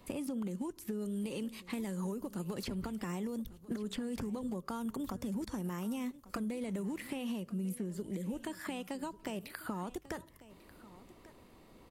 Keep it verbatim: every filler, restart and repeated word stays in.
sẽ dùng để hút giường, nệm hay là gối của cả vợ chồng con cái luôn. Đồ chơi thú bông của con cũng có thể hút thoải mái nha. Còn đây là đầu hút khe hở của mình sử dụng để hút các khe, các góc kẹt khó tiếp cận.